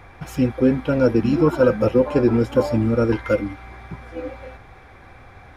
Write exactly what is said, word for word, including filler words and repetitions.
Se encuentran adheridos a la parroquia de Nuestra Señora del Carmen.